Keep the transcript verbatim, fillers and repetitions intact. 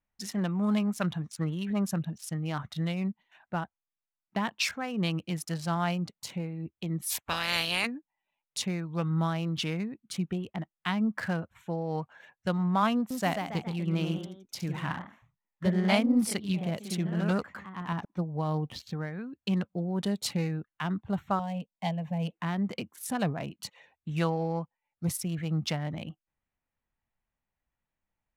it's in the morning, sometimes it's in the evening, sometimes it's in the afternoon. But that training is designed to inspire you, to remind you, to be an anchor for the mindset that you need to have, the lens that you get to look at the world through in order to amplify, elevate, and accelerate your receiving journey.